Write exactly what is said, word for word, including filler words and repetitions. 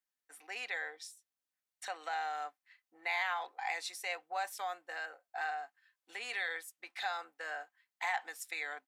as leaders to love. Now, as you said, what's on the uh, leaders become the atmosphere,